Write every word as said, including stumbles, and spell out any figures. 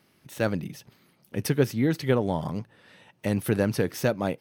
seventies. It took us years to get along and for them to accept my